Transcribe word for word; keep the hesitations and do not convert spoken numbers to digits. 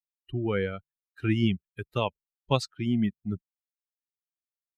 tuaja krijim, etapë pas krijimit në